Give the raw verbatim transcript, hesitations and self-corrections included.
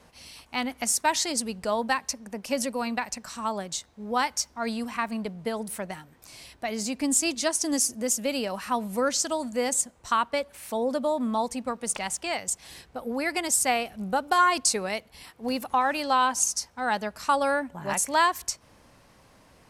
And especially as we go back to, the kids are going back to college, what are you having to build for them? But as you can see just in this, this video, how versatile this Pop-It foldable multi-purpose desk is. But we're gonna say bye-bye to it. We've already lost our other color. Black. What's left?